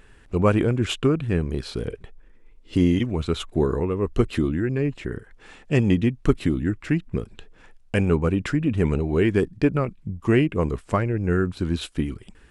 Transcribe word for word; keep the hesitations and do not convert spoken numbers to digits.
Nobody understood him, he said. He was a squirrel of a peculiar nature, and needed peculiar treatment, and nobody treated him in a way that did not grate on the finer nerves of his feeling.